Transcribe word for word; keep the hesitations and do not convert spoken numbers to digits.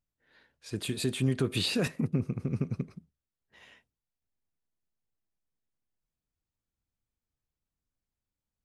C'est u- c'est une utopie.